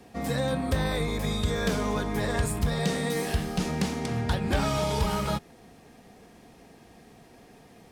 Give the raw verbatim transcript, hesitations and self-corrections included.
Then maybe you would miss me. I know I'm a